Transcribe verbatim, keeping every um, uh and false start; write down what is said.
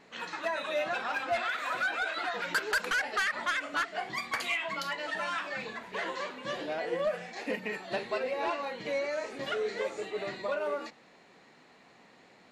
Nagpalihan.